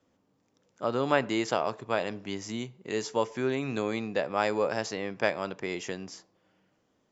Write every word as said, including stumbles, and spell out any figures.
although my days are occupied and busy it is fulfilling knowing that my work has an impact on the patients